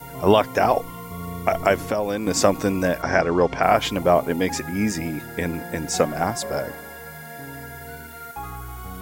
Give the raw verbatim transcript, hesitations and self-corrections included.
I lucked out. I, I fell into something that I had a real passion about. It makes it easy in, in some aspect.